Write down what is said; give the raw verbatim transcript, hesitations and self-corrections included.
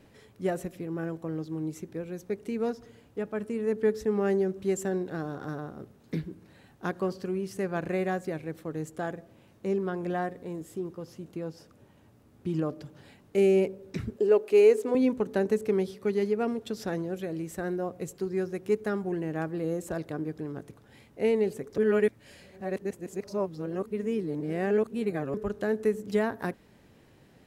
ya se firmaron con los municipios respectivos y a partir del próximo año empiezan a, a, a construirse barreras y a reforestar el manglar en cinco sitios piloto. Eh, lo que es muy importante es que México ya lleva muchos años realizando estudios de qué tan vulnerable es al cambio climático en el sector. Lo importante es ya